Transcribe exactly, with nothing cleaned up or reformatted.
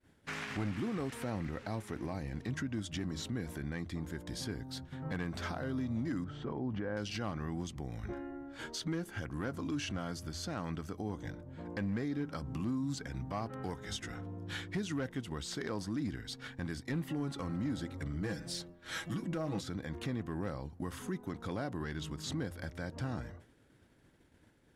When Blue Note founder Alfred Lion introduced Jimmy Smith in nineteen fifty-six, an entirely new soul jazz genre was born. Smith had revolutionized the sound of the organ and made it a blues and bop orchestra. His records were sales leaders and his influence on music immense. Lou Donaldson and Kenny Burrell were frequent collaborators with Smith at that time.